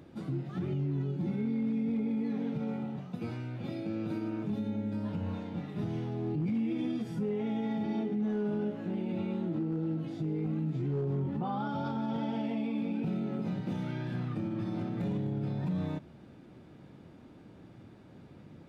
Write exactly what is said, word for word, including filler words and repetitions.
You said nothing would change your mind.